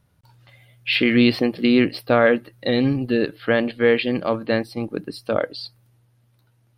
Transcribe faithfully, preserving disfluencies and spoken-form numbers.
She recently starred in the French version of "Dancing with the Stars".